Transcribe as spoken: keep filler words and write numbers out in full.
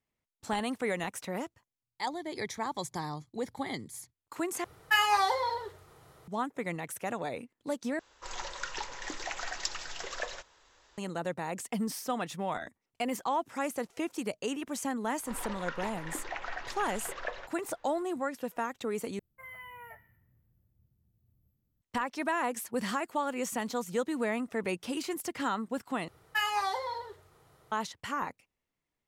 Planning for your next trip? Elevate your travel style with Quince. Quince ha- Want for your next getaway? Like your in leather bags and so much more. And is all priced at fifty to eighty percent less than similar brands. Plus, Quince only works with factories that use... Pack your bags with high-quality essentials you'll be wearing for vacations to come with Quince. Slash pack.